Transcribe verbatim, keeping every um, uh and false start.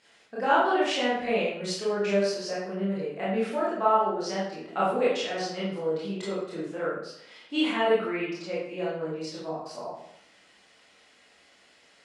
A goblet of champagne restored Joseph's equanimity, and before the bottle was emptied, of which, as an invalid, he took two-thirds, he had agreed to take the young ladies to Vauxhall.